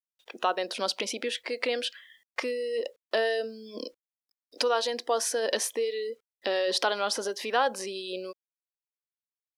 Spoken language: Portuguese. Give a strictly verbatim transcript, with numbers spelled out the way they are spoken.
está dentro dos nossos princípios que queremos que um, toda a gente possa aceder a estar nas nossas atividades e no,